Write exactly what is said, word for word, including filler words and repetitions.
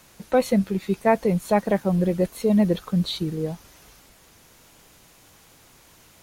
È poi semplificato in Sacra Congregazione del Concilio.